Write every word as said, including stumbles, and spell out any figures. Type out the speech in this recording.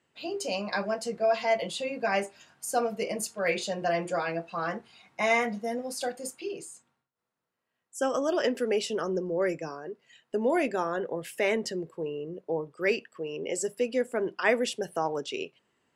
painting, I want to go ahead and show you guys some of the inspiration that I'm drawing upon, and then we'll start this piece. So a little information on the Morrigan. The Morrigan, or Phantom Queen, or Great Queen, is a figure from Irish mythology.